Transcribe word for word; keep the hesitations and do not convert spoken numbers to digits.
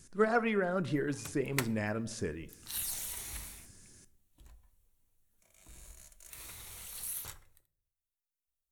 The gravity around here is the same as in Atom City.